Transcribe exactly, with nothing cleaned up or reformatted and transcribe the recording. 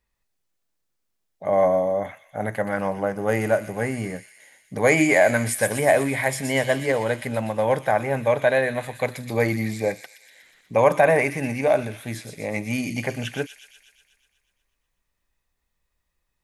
اه انا كمان والله دبي، لا دبي، دبي انا مستغليها قوي، حاسس ان هي غاليه، ولكن لما دورت عليها أنا دورت عليها لان انا فكرت في دبي دي بالذات. دورت عليها لقيت ان دي بقى اللي رخيصه، يعني دي دي كانت مشكلتها.